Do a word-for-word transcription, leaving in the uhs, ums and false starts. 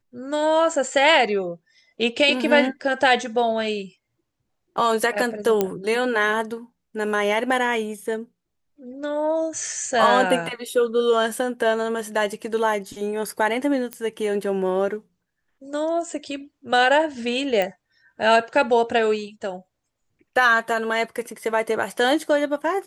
Nossa, sério? E quem que vai Uhum. cantar de bom aí? Ó, já Vai cantou apresentar? Leonardo, na Maiara e Maraíza. Ontem Nossa! teve show do Luan Santana numa cidade aqui do ladinho, uns quarenta minutos daqui onde eu moro. Nossa, que maravilha! É uma época boa pra eu ir, então. Tá, tá numa época assim que você vai ter bastante coisa pra fazer.